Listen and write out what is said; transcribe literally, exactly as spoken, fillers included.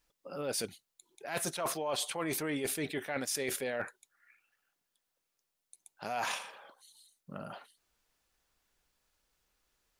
listen, that's a tough loss. twenty-three, you think you're kind of safe there. Uh, uh,